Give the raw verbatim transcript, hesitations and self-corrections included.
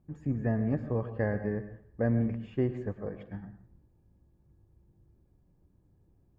سیب زمینی سرخ کرده و میلک شیک سفارش دهم.